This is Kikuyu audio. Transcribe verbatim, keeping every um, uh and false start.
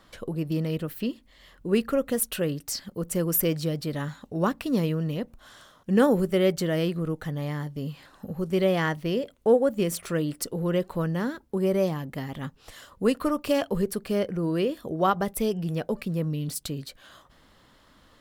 Ũgĩthiĩ Nairobi, wĩikũrũke straight ũtegũcenjia njĩra. Wakinya U N E P, no ũhũthĩre njĩra ya igũrũ kana ya thĩ. Ũhũthĩre ya thĩ, ũgũthiĩ straight, ũhũre kona, ũgere ya Ngara. Wĩikũrũke ũhĩtũke rũĩ, wambate nginya ũkinye main stage.